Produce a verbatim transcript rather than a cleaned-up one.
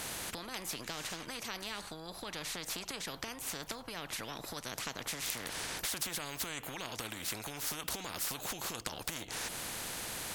伯曼警告称，内塔尼亚胡或者是其对手甘茨都不要指望获得他的支持。世界上最古老的旅行公司托马斯·库克倒闭。